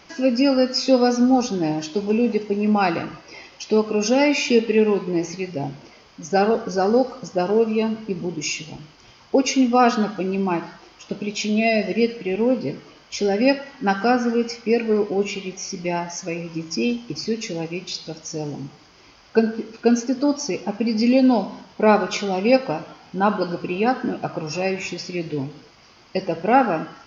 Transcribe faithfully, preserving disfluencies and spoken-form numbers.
делает все возможное, чтобы люди понимали, что окружающая природная среда – залог здоровья и будущего. Очень важно понимать, что, причиняя вред природе, человек наказывает в первую очередь себя, своих детей и все человечество в целом. В Конституции определено право человека на благоприятную окружающую среду. Это право